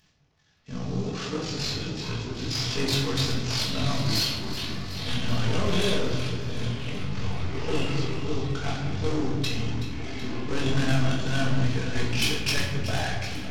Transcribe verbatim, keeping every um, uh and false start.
you know, look for us, this taste worse than it smells. And you're like, oh yeah, little, little cotton routine. But then I have to check the back.